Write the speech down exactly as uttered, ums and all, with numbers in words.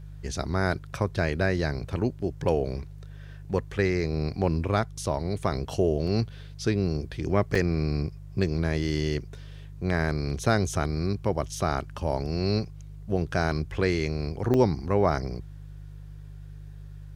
สามารถเข้าใจได้อย่างทะลุปลุกโปร่งบทเพลงมนรักสองฝั่งโขงซึ่งถือว่าเป็นหนึ่งในงานสร้างสรรค์ประวัติศาสตร์ของวงการเพลงร่วมระหว่าง